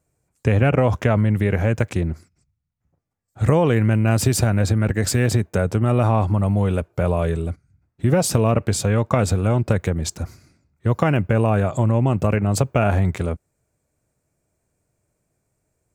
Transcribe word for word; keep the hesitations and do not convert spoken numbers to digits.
Tehdä rohkeammin virheitäkin. Rooliin mennään sisään esimerkiksi esittäytymällä hahmona muille pelaajille. Hyvässä larpissa jokaiselle on tekemistä. Jokainen pelaaja on oman tarinansa päähenkilö.